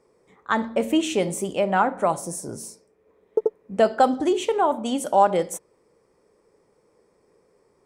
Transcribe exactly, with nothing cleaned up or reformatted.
and efficiency in our processes. The completion of these audits